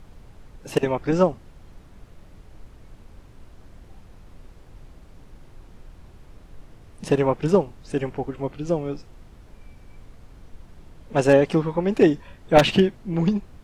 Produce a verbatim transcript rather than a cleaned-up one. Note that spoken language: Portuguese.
Seria uma prisão. Seria uma prisão. Seria um pouco de uma prisão mesmo. Mas é aquilo que eu comentei. Eu acho que muito